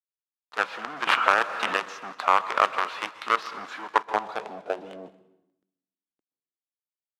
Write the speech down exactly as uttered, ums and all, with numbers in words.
Der Film beschreibt die letzten Tage Adolf Hitlers im Führerbunker in Berlin.